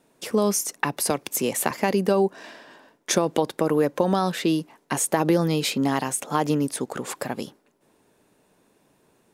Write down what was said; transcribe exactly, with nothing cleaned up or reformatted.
rýchlosť absorpcie sacharidov, čo podporuje pomalší a stabilnejší nárast hladiny cukru v krvi.